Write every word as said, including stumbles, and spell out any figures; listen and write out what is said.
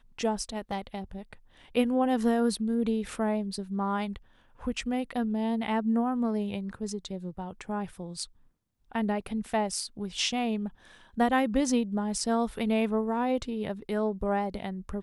just at that epoch, in one of those moody frames of mind which make a man abnormally inquisitive about trifles, and I confess with shame that I busied myself in a variety of ill-bred and